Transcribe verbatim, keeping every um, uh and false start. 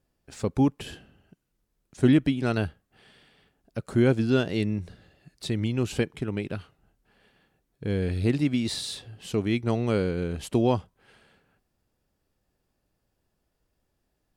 forbudt følgebilerne at køre videre end til minus fem kilometer. Øh, heldigvis så vi ikke nogen øh, store